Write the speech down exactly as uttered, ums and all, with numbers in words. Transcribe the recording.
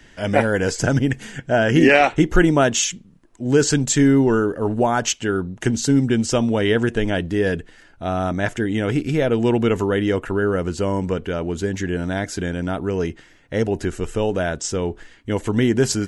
emeritus. I mean, uh, he yeah. he pretty much listened to or, or watched or consumed in some way everything I did. Um, after, you know, he, he had a little bit of a radio career of his own, but uh, was injured in an accident and not really able to fulfill that. So, you know, for me, this is